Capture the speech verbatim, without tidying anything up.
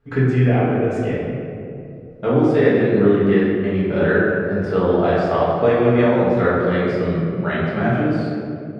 could do that with this game. I will say I didn't really get any better until I stopped playing with y'all and started playing some ranked matches.